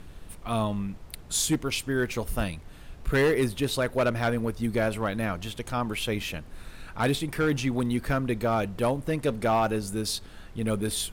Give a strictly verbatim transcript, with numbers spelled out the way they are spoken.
um, super spiritual thing. Prayer is just like what I'm having with you guys right now, just a conversation. I just encourage you, when you come to God, don't think of God as this, you know, this